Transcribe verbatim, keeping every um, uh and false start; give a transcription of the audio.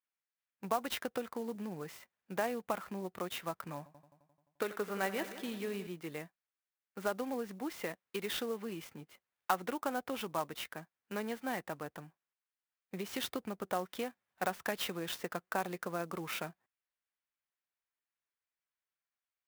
Бабочка только улыбнулась, да и упорхнула прочь в окно. Только занавески ее и видели. Задумалась Буся и решила выяснить, а вдруг она тоже бабочка, но не знает об этом. Висишь тут на потолке, раскачиваешься, как карликовая груша,